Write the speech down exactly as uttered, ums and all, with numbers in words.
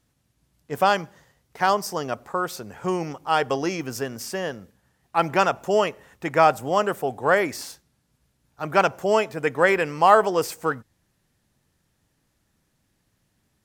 If I'm counseling a person whom I believe is in sin, I'm going to point to God's wonderful grace. I'm going to point to the great and marvelous forgiveness